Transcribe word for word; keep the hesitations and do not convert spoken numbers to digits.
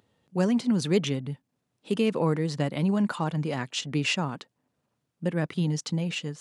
Wellington was rigid. He gave orders that anyone caught in the act should be shot. But Rapine is tenacious.